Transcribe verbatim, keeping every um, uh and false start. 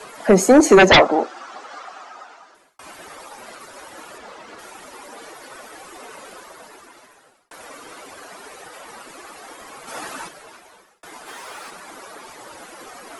很新奇的角度。